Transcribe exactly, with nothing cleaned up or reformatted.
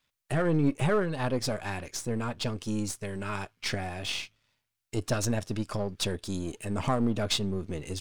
heroin, heroin addicts are addicts. They're not junkies. They're not trash. It doesn't have to be cold turkey. And the harm reduction movement is